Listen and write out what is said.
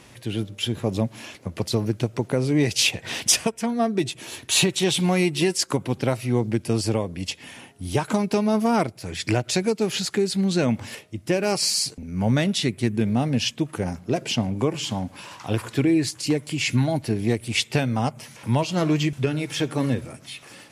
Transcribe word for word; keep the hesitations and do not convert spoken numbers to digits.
którzy tu przychodzą, no po co wy to pokazujecie? Co to ma być? Przecież moje dziecko potrafiłoby to zrobić. Jaką to ma wartość? Dlaczego to wszystko jest muzeum? I teraz w momencie, kiedy mamy sztukę lepszą, gorszą, ale w której jest jakiś motyw, jakiś temat, można ludzi do niej przekonywać.